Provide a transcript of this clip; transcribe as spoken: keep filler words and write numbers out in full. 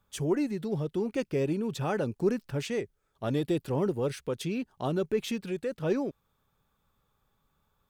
છોડી દીધું હતું કે કેરીનું ઝાડ અંકુરિત થશે અને તે ત્રણ વર્ષ પછી અનપેક્ષિત રીતે થયું.